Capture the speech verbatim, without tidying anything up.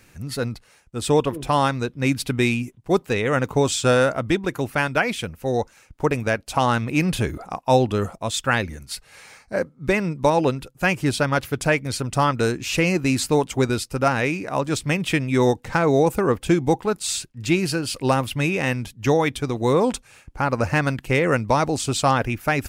and the sort of time that needs to be put there, and of course uh, a biblical foundation for putting that time into uh, older Australians. Uh, Ben Boland, thank you so much for taking some time to share these thoughts with us today. I'll just mention you're co-author of two booklets, Jesus Loves Me and Joy to the World, part of the Hammond Care and Bible Society Faith